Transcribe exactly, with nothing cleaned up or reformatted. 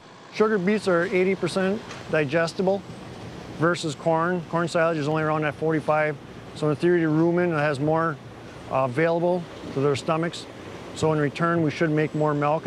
Sugar beets are eighty percent digestible versus corn. Corn silage is only around at forty-five. So in theory, the rumen has more uh, available to their stomachs. So in return, we should make more milk.